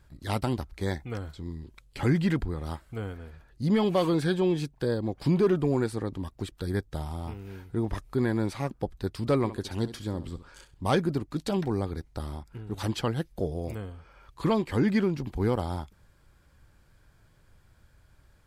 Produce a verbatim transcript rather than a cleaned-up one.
야당답게 네. 좀 결기를 보여라. 네, 네. 이명박은 세종시 때 뭐 군대를 동원해서라도 막고 싶다 이랬다. 음. 그리고 박근혜는 사학법 때 두 달 넘게 장애투쟁하면서 말 그대로 끝장 볼라 그랬다. 음. 그리고 관철했고 네. 그런 결기를 좀 보여라.